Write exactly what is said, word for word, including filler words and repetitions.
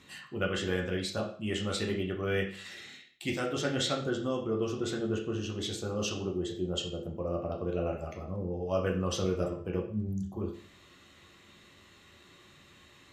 una posibilidad de entrevista, y es una serie que yo creo que quizás dos años antes no, pero dos o tres años después, si se hubiese estrenado, seguro que hubiese tenido una segunda temporada para poder alargarla, ¿no? O a ver, no saber darlo, pero